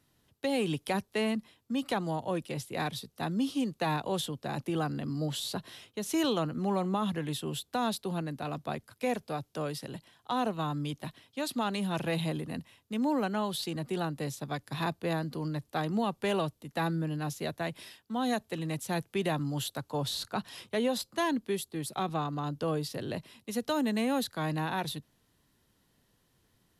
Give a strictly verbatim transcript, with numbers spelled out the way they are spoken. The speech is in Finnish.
Peili käteen, mikä mua oikeasti ärsyttää, mihin tämä osuu tämä tilanne mussa. Ja silloin mulla on mahdollisuus taas tuhannen talan paikka kertoa toiselle, arvaa mitä. Jos mä oon ihan rehellinen, niin mulla nousi siinä tilanteessa vaikka häpeän tunne tai mua pelotti tämmöinen asia tai mä ajattelin, että sä et pidä musta koska. Ja jos tämän pystyisi avaamaan toiselle, niin se toinen ei olisikaan enää ärsyttävä.